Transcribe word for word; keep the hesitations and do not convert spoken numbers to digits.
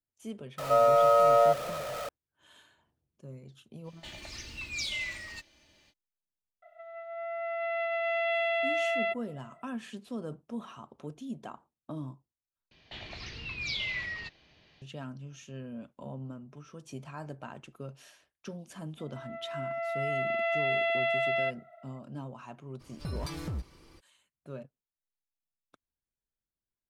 基本上也都是自己做饭。对，因为一是贵了，二是做的不好，不地道。嗯，是这样，就是我们不说其他的吧，这个中餐做的很差，所以就我就觉得，呃，那我还不如自己做。对，